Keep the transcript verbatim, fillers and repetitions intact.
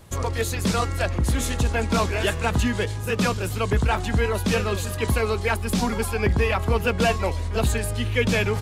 Po pierwszej zwrotce słyszycie ten progres? Jak prawdziwy zediotę zrobię prawdziwy rozpierdol. Wszystkie pseudogwiazdy skurwysyny, gdy ja wchodzę bledną. Dla wszystkich hejterów